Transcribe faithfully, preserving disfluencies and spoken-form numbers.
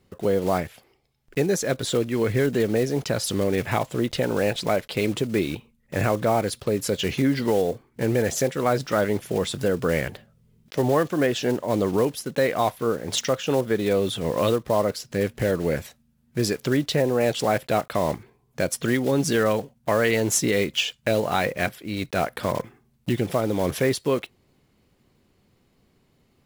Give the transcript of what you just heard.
way of life. In this episode, you will hear the amazing testimony of how three ten Ranch Life came to be and how God has played such a huge role and been a centralized driving force of their brand. For more information on the ropes that they offer, instructional videos, or other products that they have paired with, visit three ten ranch life dot com. That's three ten R A N C H L I F E dot com. You can find them on Facebook,